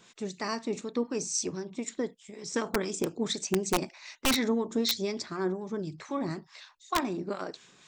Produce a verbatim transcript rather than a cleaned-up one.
就是大家最初都会喜欢最初的角色或者一些故事情节，但是如果追时间长了，如果说你突然换了一个